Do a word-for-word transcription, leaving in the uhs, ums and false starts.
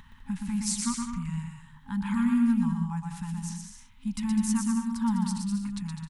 Her face struck Pierre, and hurrying along by the fence, he turned several times to look at her.